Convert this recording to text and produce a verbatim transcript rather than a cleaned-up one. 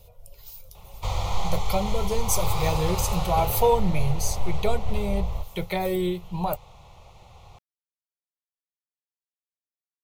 The convergence of gadgets into our phone means we don't need to carry much.